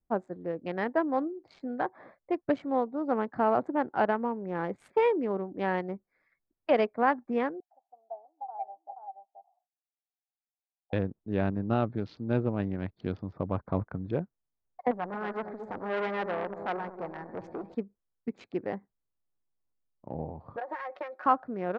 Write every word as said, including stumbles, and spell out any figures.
hazırlıyor genelde ama onun dışında tek başıma olduğu zaman kahvaltı ben aramam ya. Sevmiyorum yani. Gerek var diyen E, yani ne yapıyorsun? Ne zaman yemek yiyorsun sabah kalkınca? ne zaman acıkırsam öğlene doğru falan genelde işte iki üç gibi. Oh. Zaten erken kalkmıyorum.